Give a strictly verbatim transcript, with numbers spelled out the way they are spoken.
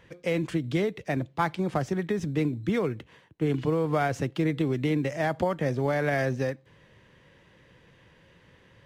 Entry gate and parking facilities being built to improve uh, security within the airport, as well as uh,